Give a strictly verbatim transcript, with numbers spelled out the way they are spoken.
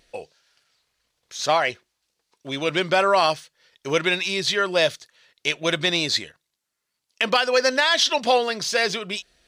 Oh, sorry. We would have been better off. It would have been an easier lift. It would have been easier. And by the way, the national polling says it would be